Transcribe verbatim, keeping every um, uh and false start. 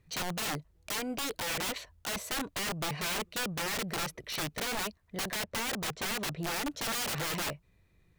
Chambal, N D R F, Assam और बिहार के बाढ़ ग्रस्त क्षेत्रों में लगातार बचाव अभियान चला रहा है।